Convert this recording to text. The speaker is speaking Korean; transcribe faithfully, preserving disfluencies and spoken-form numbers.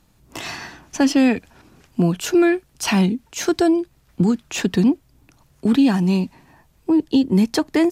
사실 뭐 춤을 잘 추든 못 추든 우리 안에 이 내적 댄스